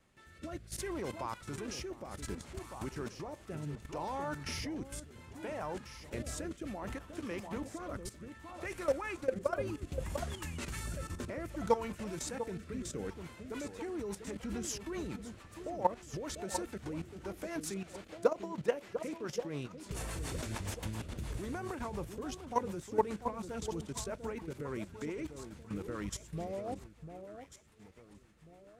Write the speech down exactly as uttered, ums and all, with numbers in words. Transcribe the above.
like cereal boxes and shoe boxes, which are dropped down dark chutes, failed, and sent to market to make new products. Take it away, good buddy! After going through the second pre-sort, the materials head to the screens, or, more specifically, the fancy double-deck paper screens. Remember how the first part of the sorting process was to separate the very big from the very small?